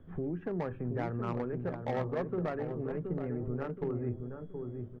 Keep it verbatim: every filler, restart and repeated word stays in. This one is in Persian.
فروش ماشین در ممالک آزاد رو برای اونایی که نمیدونن توضیح